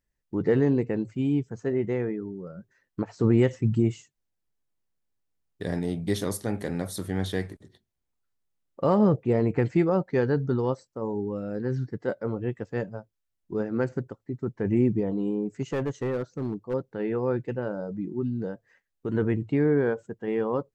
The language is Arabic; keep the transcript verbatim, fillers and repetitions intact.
واتقال إن كان في فساد إداري ومحسوبيات في الجيش. يعني الجيش أصلا كان نفسه فيه مشاكل. اه يعني كان في بقى قيادات بالواسطة وناس بتترقى من غير كفاءة وإهمال في التخطيط والتدريب. يعني في شهادة شهيرة أصلا من قائد طيار كده بيقول: كنا بنطير في طيارات